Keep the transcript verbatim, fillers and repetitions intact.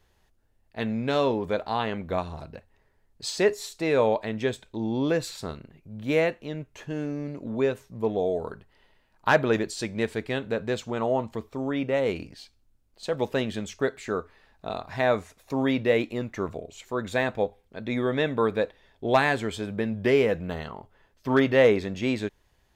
and know that I am God. Sit still and just listen. Get in tune with the Lord. I believe it's significant that this went on for three days. Several things in Scripture uh, have three-day intervals. For example, do you remember that Lazarus has been dead now three days, and Jesus